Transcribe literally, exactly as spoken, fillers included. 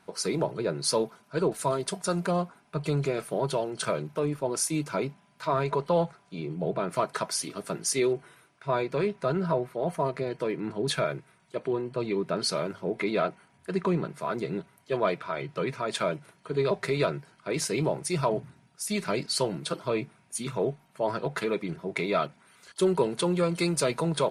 死亡嘅人數喺度快速增加。北京嘅火葬場堆放嘅屍體太過多，而冇辦法及時去焚燒。排隊等候火化嘅隊伍好長，一般都要等上好幾日。一啲居民反映，因為排隊太長，佢哋嘅屋企人喺死亡之後，屍體送唔出去，只好放喺屋企裏邊好幾日。中共中央經濟工作